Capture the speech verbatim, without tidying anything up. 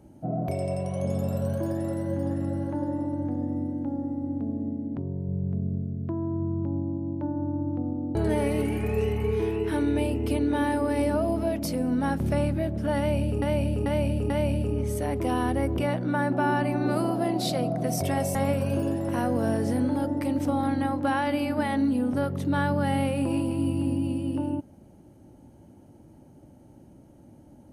I'm making my way over to my favorite place. I gotta get my body moving, shake the stress. I wasn't looking for nobody when you looked my way.